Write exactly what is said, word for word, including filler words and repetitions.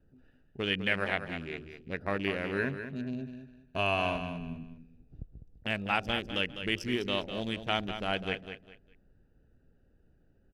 where they never have P J, like hardly ever. Mm-hmm. Um, and last night, like basically the only time besides like